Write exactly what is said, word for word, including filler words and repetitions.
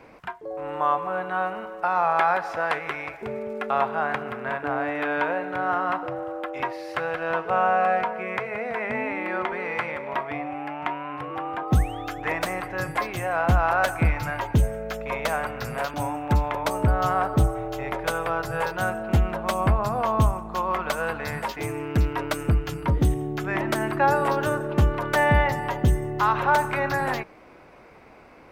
මම නං ආසයි අහන්න නයනා ඉස්සර වගේ ඔබේ මුවින් දෙනෙත පියාගෙන කියන්න මොමුණා එක වදනක් හෝ කොළ ලෙසින් වෙන කවුරුත් නෑ අහගෙන